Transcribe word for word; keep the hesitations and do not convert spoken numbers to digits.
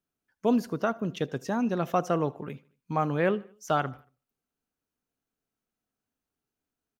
Vom discuta cu un cetățean de la fața locului, Manuel Zarb.